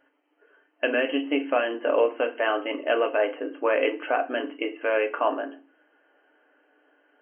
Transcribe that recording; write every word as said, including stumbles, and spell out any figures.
Emergency phones are also found in elevators where entrapment is very common.